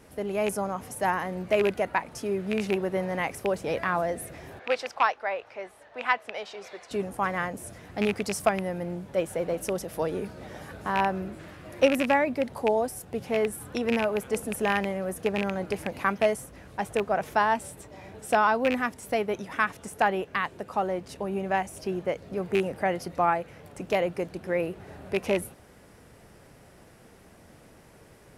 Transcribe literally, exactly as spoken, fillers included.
the liaison officer, and they would get back to you usually within the next forty-eight hours, which was quite great because we had some issues with student finance and you could just phone them and they say they'd sort it for you. Um, it was a very good course because even though it was distance learning and it was given on a different campus, I still got a first. So I wouldn't have to say that you have to study at the college or university that you're being accredited by to get a good degree, because